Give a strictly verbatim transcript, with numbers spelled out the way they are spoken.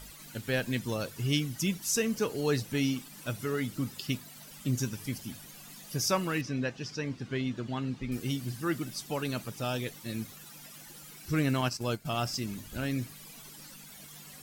about Nibbler, he did seem to always be a very good kick into the fifty. For some reason, that just seemed to be the one thing. He was very good at spotting up a target and putting a nice low pass in. I mean,